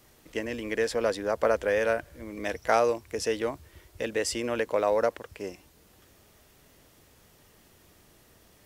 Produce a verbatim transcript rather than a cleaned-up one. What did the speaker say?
tiene el ingreso a la ciudad para traer un mercado, qué sé yo, el vecino le colabora porque